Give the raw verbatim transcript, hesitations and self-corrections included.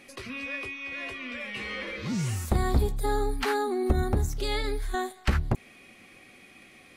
Said you don't know mama's getting hot.